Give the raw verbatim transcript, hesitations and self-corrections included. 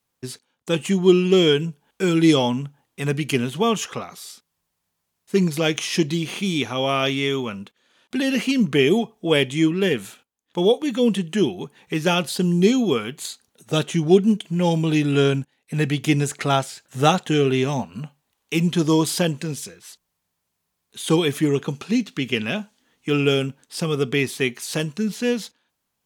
that you will learn early on in a beginner's Welsh class. Things like shwd i chi, how are you, and ble ydych chi'n byw, where do you live? But what we're going to do is add some new words that you wouldn't normally learn in a beginner's class that early on into those sentences. So if you're a complete beginner, you'll learn some of the basic sentences,